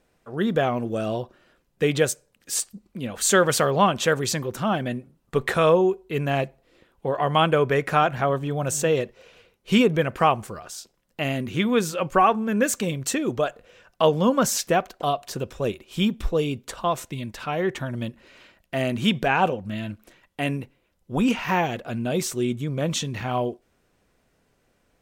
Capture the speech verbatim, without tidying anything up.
rebound well. They just, you know, service our lunch every single time. And Bacot in that, or Armando Bacot, however you want to say it, he had been a problem for us. And he was a problem in this game too. But Aluma stepped up to the plate. He played tough the entire tournament, and he battled, man. And we had a nice lead. You mentioned how